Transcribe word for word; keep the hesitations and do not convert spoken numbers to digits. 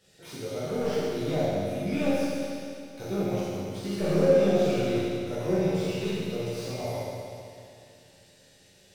Спасибо. Хороший и явный фильмец, который можно пропустить, к огромному сожалению. К огромному сожалению, потому что сама